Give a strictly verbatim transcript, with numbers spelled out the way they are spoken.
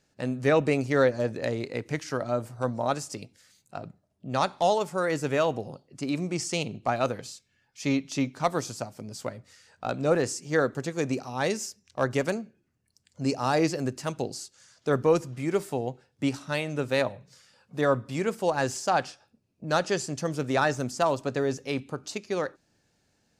And veiled being here a, a, a picture of her modesty. Uh, not all of her is available to even be seen by others. She, she covers herself in this way. Uh, notice here, particularly the eyes are given. The eyes and the temples. They're both beautiful behind the veil. They are beautiful as such, not just in terms of the eyes themselves, but there is a particular